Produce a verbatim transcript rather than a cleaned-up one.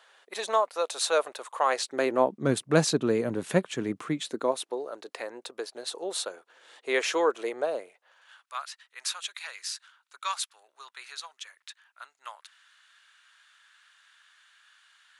It is not that a servant of Christ may not most blessedly and effectually preach the gospel and attend to business also. He assuredly may. But in such a case, the gospel will be his object, and not